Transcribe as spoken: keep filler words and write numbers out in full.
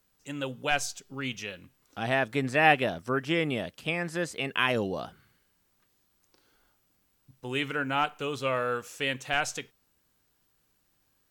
in the West region. I have Gonzaga, Virginia, Kansas, and Iowa. Believe it or not, those are fantastic.